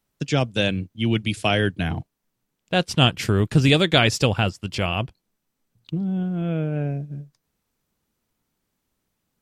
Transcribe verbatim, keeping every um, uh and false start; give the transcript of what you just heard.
the job then, you would be fired now. That's not true, because the other guy still has the job. Uh...